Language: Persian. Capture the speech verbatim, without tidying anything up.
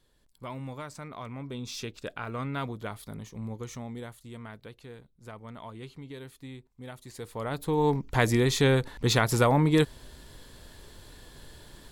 و اون موقع اصلا آلمان به این شکل الان نبود رفتنش. اون موقع شما میرفتی یه مدرک زبان آ یک میگرفتی، میرفتی سفارت و پذیرش به شرط زبان میگرفتی.